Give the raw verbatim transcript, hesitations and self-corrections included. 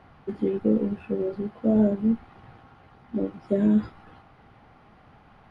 hakurikijwe ubushobozi bwabo mu bya